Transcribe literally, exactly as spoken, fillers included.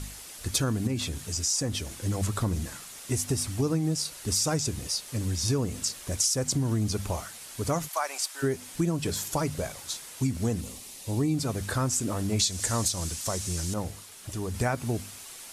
Determination is essential in overcoming them. It's this willingness, decisiveness, and resilience that sets Marines apart. With our fighting spirit, we don't just fight battles, we win them. Marines are the constant our nation counts on to fight the unknown. And through adaptable